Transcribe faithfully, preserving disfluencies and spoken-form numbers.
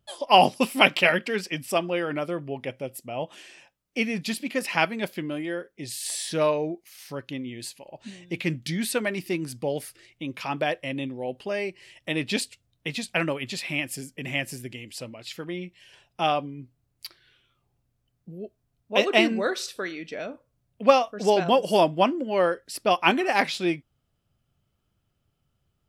all of my characters in some way or another will get that smell. It is just because having a familiar is so freaking useful. Mm. It can do so many things both in combat and in roleplay. And it just, it just, I don't know, it just enhances, enhances the game so much for me. Um, w- what would and, be worst for you, Joe? Well, well, mo- hold on. One more spell. I'm going to actually